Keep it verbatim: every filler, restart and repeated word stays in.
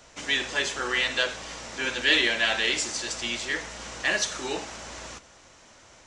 Be the place where we end up doing the video nowadays. It's just easier and it's cool.